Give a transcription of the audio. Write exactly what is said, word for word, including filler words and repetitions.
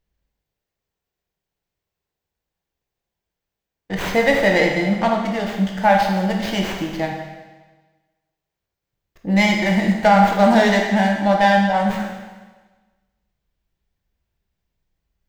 E, seve seve ederim ama biliyorsun ki karşılığında bir şey isteyeceğim. Neydi? Dansı bana öğretmen, modern dans.